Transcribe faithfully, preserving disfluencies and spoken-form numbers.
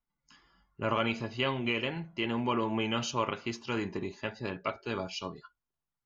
La Organización Gehlen tiene un voluminoso registro de inteligencia del Pacto de Varsovia.